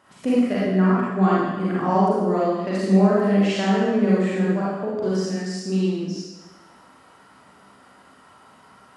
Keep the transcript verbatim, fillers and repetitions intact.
Think that not one in all the world has more than a shadowy notion of what hopelessness means.